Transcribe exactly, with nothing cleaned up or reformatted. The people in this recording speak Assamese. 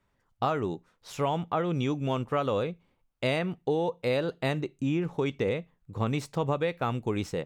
আৰু শ্ৰম আৰু নিয়োগ মন্ত্ৰালয় এম অ' এল এণ্ড ইৰ সৈতে ঘনিষ্ঠভাৱে কাম কৰিছে।